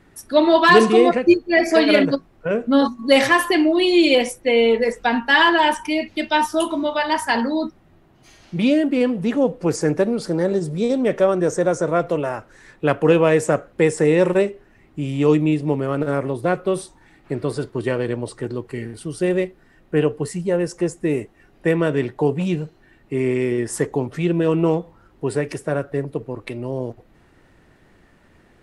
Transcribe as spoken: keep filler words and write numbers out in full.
¿Cómo vas? Bien, ¿Cómo sigues? Oye, nos, ¿Eh? nos dejaste muy este, espantadas. ¿Qué, ¿Qué pasó? ¿Cómo va la salud? Bien, bien. Digo, pues en términos generales, bien. Me acaban de hacer hace rato la, la prueba esa P C R y hoy mismo me van a dar los datos. Entonces, pues ya veremos qué es lo que sucede. Pero pues sí, ya ves que este tema del COVID, eh, se confirme o no, pues hay que estar atento porque no...